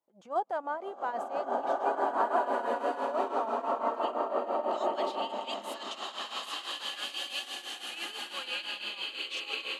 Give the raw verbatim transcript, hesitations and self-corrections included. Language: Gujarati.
જો તમારી પાસે નિશ્ચિત આવક ધરાવતી કોઈ નોકરી નથી, તો પછી એક સચોટ યોજના બનાવીને ખેડૂતોએ નોકરી શોધવી